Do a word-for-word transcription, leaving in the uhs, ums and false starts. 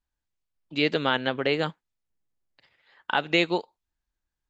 ये तो मानना पड़ेगा। अब देखो,